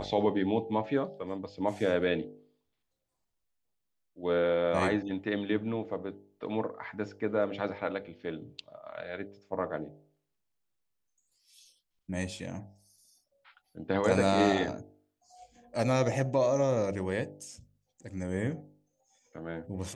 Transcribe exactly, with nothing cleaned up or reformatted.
عصابة بيموت مافيا، تمام، بس مافيا ياباني، ايوه. وعايز ينتقم لابنه، فبتأمر أحداث كده. مش عايز أحرق لك الفيلم، آه، يا ريت تتفرج عليه. ماشي اه. أنت هواياتك إيه؟ انا انا بحب اقرا روايات اجنبيه، تمام. وبس